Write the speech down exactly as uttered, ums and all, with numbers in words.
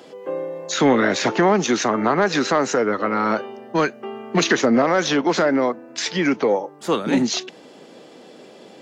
そうね、酒まんじゅうさんななじゅうさんさいだから、も, もしかしたらななじゅうごさいの過ぎるとそうだね。